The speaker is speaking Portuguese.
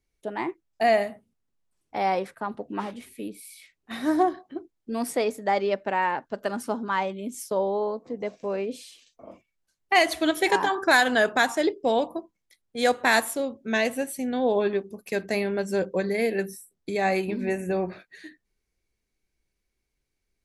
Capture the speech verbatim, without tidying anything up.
né? É. É, aí fica um pouco mais difícil. Não sei se daria pra, pra transformar ele em solto e depois. É, tipo, não fica Ah, tão claro, não. Eu passo ele pouco e eu passo mais assim no olho, porque eu tenho umas o- olheiras, e aí, em vez de eu